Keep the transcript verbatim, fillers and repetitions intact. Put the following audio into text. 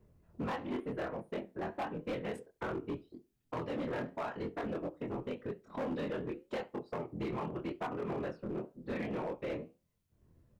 Malgré ces avancées, la parité reste un défi. En deux mille vingt-trois, les femmes ne représentaient que trente-deux virgule quatre pour cent des membres des parlements nationaux de l'Union européenne.